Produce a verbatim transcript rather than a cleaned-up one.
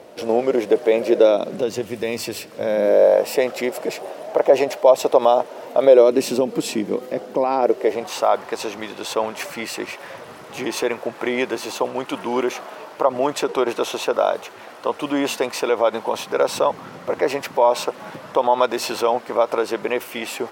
Os números dependem da, das evidências é, científicas para que a gente possa tomar a melhor decisão possível. É claro que a gente sabe que essas medidas são difíceis de serem cumpridas e são muito duras para muitos setores da sociedade. Então tudo isso tem que ser levado em consideração para que a gente possa tomar uma decisão que vai trazer benefício